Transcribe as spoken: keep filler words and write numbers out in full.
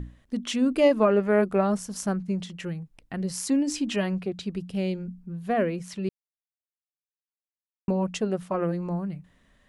The Jew gave Oliver a glass of something to drink, and as soon as he drank it, he became very sleepy. More till the following morning.